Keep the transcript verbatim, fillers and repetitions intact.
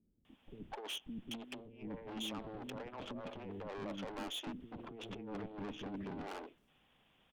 costituì eh, diciamo, un terreno fertile per la formarsi di queste nuove invenzioni criminali.